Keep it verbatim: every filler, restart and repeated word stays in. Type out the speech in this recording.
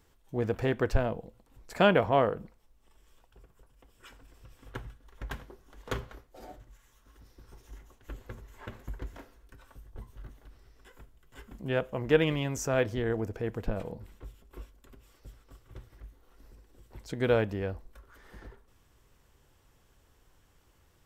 with a paper towel. It's kind of hard. Yep, I'm getting the inside here with a paper towel. It's a good idea.